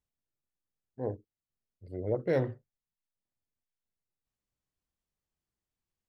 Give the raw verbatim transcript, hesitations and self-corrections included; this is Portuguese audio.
Bom, às vezes vale a pena.